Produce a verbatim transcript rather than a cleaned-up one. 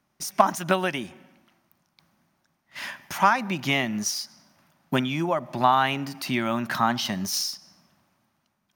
responsibility. Pride begins when you are blind to your own conscience